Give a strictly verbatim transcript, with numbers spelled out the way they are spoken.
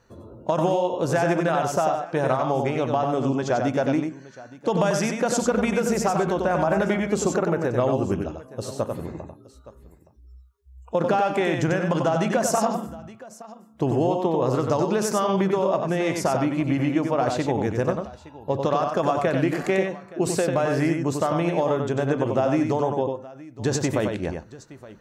और वो ज़ैद इब्न अरसा पे हराम हो गई और बाद में हुजूर ने शादी कर ली। तो बायजीद का शुक्र भी इधर से साबित होता है, हमारे नबी भी तो शुक्र में थे, नाऊज़ु बिल्लाह, अस्तगफिरुल्लाह। और कहा कि जुनैद बगदादी का साहब, तो वो तो हजरत दाऊद अलैहिस्सलाम भी तो अपने एक साहबी की बीवी के ऊपर आशिक हो गए थे ना, और तौरात का वाकया लिख के उससे बायजीद बुस्तामी और जुनैद बगदादी दोनों को जस्टिफाई किया।